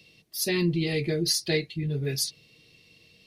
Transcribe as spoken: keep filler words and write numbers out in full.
San Diego State University.